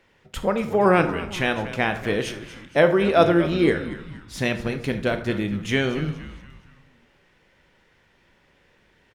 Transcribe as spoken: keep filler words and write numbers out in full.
twenty-four hundred channel catfish every other year. Sampling conducted in June.